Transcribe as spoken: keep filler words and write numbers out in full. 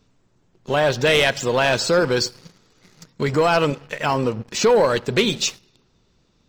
last day after the last service, we go out on, on the shore at the beach,